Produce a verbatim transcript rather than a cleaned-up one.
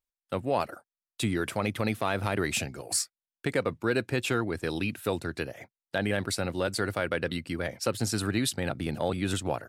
of water to your twenty twenty-five hydration goals. Pick up a Brita pitcher with Elite Filter today. ninety-nine percent of lead certified by W Q A. Substances reduced may not be in all users' water.